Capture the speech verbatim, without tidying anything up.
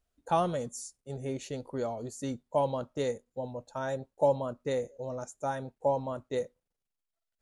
comments in Haitian Creole. You see commenter one more time, commenter one last time, commenter.